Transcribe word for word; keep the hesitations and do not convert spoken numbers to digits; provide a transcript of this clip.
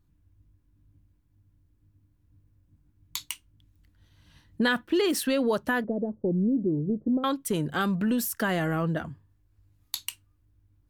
Na place where water gather for middle with mountain and blue sky around am.